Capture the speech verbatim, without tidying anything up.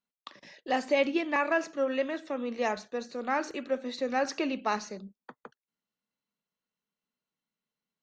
La sèrie narra els problemes familiars, personals i professionals que li passen.